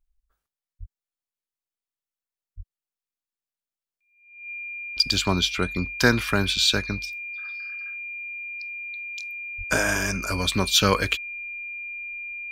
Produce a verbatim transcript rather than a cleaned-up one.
This one is tracking ten frames a second. And I was not so accurate.